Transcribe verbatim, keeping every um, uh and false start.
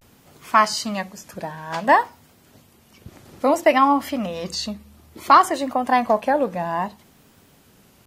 faixinha costurada. Vamos pegar um alfinete, fácil de encontrar em qualquer lugar.